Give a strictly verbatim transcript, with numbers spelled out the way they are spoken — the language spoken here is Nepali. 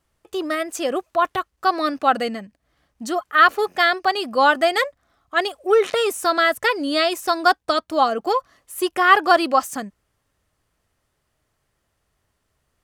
ती मान्छेहरू पटक्क मन पर्दैनन् जो आफू काम पनि गर्दैनन् अनि उल्टै समाजका न्यायसङ्गत तत्त्वहरूको सिकार गरिबस्छन्।